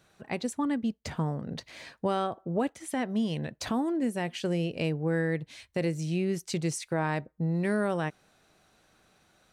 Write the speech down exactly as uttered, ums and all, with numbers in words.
I just want to be toned. Well, what does that mean? Toned is actually a word that is used to describe neural activity.